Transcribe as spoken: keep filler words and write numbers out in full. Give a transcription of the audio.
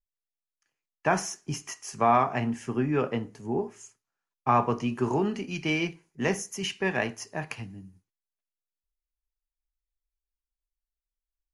Das ist zwar ein früher Entwurf, aber die Grundidee lässt sich bereits erkennen.